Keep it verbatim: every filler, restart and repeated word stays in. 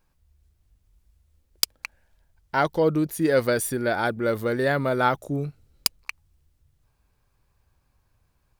Akɔɖuti eve si le agble velia me la ku.